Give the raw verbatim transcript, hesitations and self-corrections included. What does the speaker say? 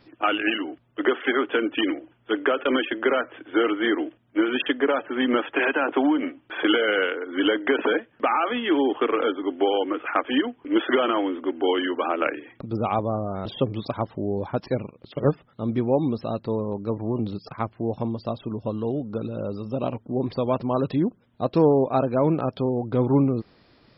አልዒሉ በገፍሑ ተንቲኑ ዘጋጠመ ሽግራት ዘርዚሩ ነዚ ሽግራት እዚ መፍትሕታት እውን ስለ ዝለገሰ ብዓብይኡ ክርአ ዝግብኦ መጽሓፍ እዩ ምስጋናውን ዝግብኦ እዩ ባህላይ ብዛዕባ እሶም ዝጽሓፍዎ ሓፂር ጽሑፍ አንቢቦም መስኣቶ ገብሩውን ዝጽሓፍዎ ከመሳስሉ ከለው ገለ ዘዘራርክዎም ሰባት ማለት እዩ አቶ አረጋውን አቶ ገብሩን